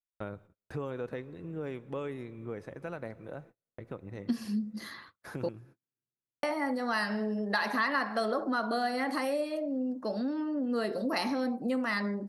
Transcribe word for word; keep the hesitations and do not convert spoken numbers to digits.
Ờ, thường thì tôi thấy những người bơi thì người sẽ rất là đẹp nữa, cái kiểu như thế. Cũng thế, nhưng mà đại khái là từ lúc mà bơi á, thấy cũng người cũng khỏe hơn, nhưng mà